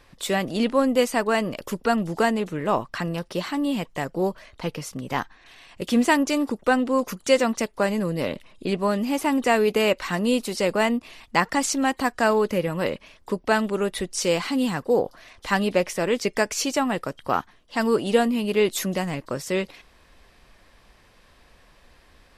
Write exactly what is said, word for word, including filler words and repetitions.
주한 일본 대사관 국방무관을 불러 강력히 항의했다고 밝혔습니다. 김상진 국방부 국제정책관은 오늘 일본 해상자위대 방위주재관 나카시마 타카오 대령을 국방부로 조치해 항의하고 방위백서를 즉각 시정할 것과 향후 이런 행위를 중단할 것을